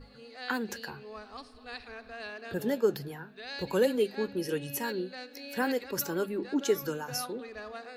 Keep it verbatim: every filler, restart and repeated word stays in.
Antka. Pewnego dnia, po kolejnej kłótni z rodzicami, Franek postanowił uciec do lasu